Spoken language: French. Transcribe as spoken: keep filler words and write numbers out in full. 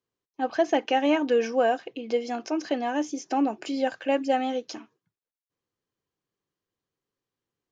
Après sa carrière de joueur, il devient entraîneur assistant dans plusieurs clubs américains.